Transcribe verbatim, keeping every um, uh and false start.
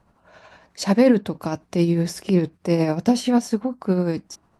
喋るとかっていうスキルって、私はすごく